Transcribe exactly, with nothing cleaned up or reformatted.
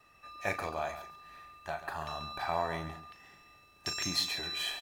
ecolife dot com, powering the Peace Church.